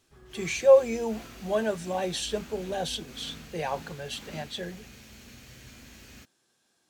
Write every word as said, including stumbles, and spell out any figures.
"To show you one of life's simple lessons," the alchemist answered.